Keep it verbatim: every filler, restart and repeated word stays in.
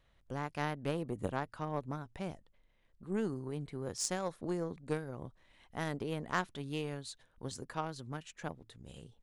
black-eyed baby that I called my pet grew into a self-willed girl, and in after years was the cause of much trouble to me.